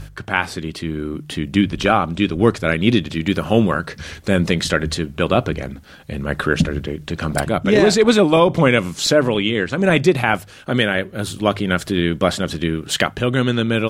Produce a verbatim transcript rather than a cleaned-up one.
capacity to to do the job, do the work that I needed to do, do the homework, then things started to build up again, and my career started to, to come back up. But yeah. it was it was a low point of several years. I mean, I did have. I mean, I was lucky enough to do, blessed enough to do Scott Pilgrim in the middle